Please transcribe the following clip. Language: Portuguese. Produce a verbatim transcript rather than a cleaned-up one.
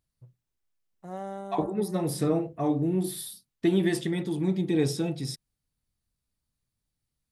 Ah, Alguns não são, alguns têm investimentos muito interessantes